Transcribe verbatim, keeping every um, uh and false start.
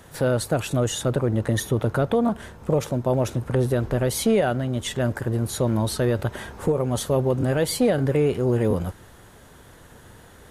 Старший научный сотрудник Института Катона, в прошлом помощник президента России, а ныне член Координационного совета Форума «Свободная Россия» Андрей Илларионов.